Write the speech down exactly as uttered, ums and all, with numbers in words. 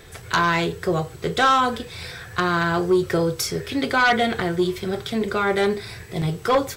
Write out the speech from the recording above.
I go up with the dog. Uh, we go to kindergarten. I leave him at kindergarten. Then I go to